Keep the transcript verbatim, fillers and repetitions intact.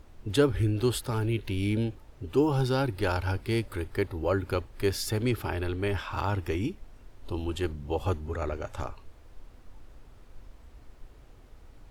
जब हिंदुस्तानी टीम दो हज़ार ग्यारह के क्रिकेट वर्ल्ड कप के सेमीफाइनल में हार गई तो मुझे बहुत बुरा लगा था।